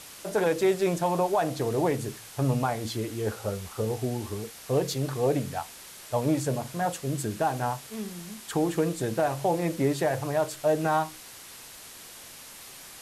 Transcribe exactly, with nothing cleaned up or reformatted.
这个接近差不多万九的位置，他们卖一些也很合乎合合情合理的、啊，懂意思吗？他们要存子弹啊，嗯，储存子弹，后面跌下来他们要撑啊。